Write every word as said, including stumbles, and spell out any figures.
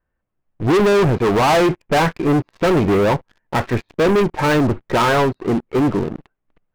Willow has arrived back in Sunnydale after spending time with Giles in England.